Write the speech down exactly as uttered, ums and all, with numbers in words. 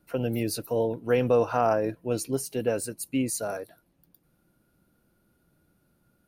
from the musical "Rainbow High" was listed as its B-side.